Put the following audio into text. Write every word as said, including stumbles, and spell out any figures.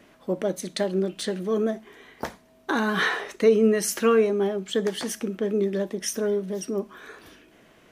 chłopacy czarno-czerwone, a te inne stroje mają przede wszystkim, pewnie dla tych strojów wezmą